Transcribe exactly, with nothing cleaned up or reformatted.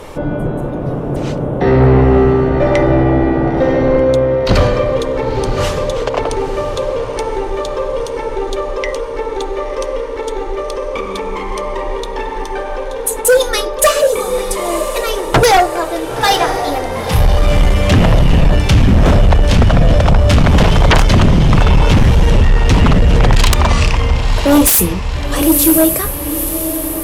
Grayson, why did you wake up?